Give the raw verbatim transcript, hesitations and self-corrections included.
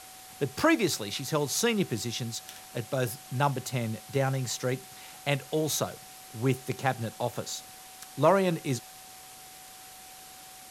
But previously, she's held senior positions at both number ten Downing Street and also with the Cabinet Office. Lorian is